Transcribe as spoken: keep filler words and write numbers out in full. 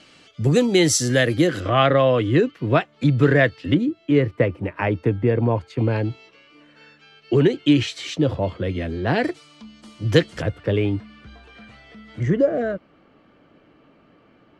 Bugun men sizlarga g'aroyib va ibratli ertakni aytib bermoqchiman. Uni eshitishni xohlaganlar diqqat qiling. Juda